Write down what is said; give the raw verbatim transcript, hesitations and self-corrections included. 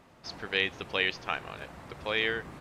pervades the player's time on it. The player